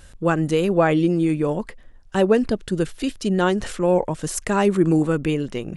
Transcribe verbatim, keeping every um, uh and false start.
One day, while in New York, I went up to the fifty-ninth floor of a sky remover building.